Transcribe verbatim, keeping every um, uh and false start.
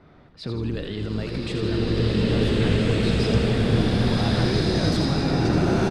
isagoo weliba ciidamo ay ka joogaan waddanka